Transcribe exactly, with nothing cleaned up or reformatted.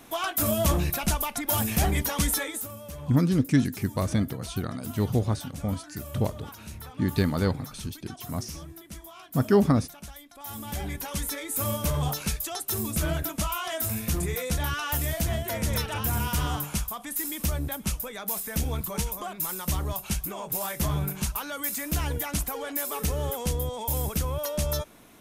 日本人の きゅうじゅうきゅうパーセント が知らない情報発信の本質とはというテーマでお話ししていきます。まあ、今日お話し